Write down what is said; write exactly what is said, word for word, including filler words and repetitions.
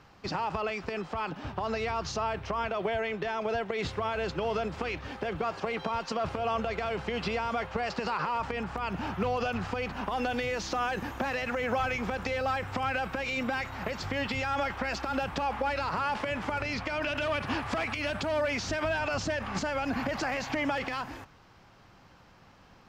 He's half a length in front on the outside, trying to wear him down with every stride is Northern Fleet. They've got three parts of a furlong to go. Fujiyama Crest is a half in front. Northern Fleet on the near side. Pat Henry riding for dear life, trying to peg him back. It's Fujiyama Crest under top weight, a half in front. He's going to do it. Frankie Dettori, seven out of seven. It's a history maker.